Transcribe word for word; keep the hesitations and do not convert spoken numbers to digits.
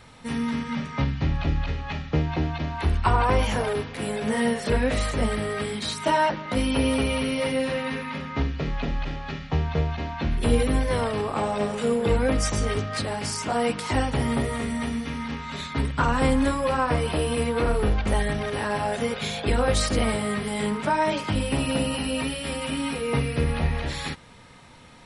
I hope you never finish that beer. You know all the words sit just like heaven, and I know why he wrote them. Now that you're standing right here.